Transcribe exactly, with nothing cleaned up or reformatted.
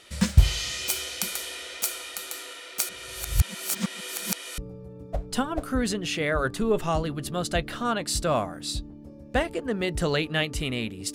Tom Cruise and Cher are two of Hollywood's most iconic stars. Back in the mid to late nineteen eighties,